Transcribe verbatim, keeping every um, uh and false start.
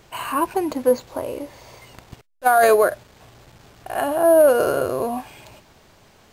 happened to this place? Sorry, we're... Oh...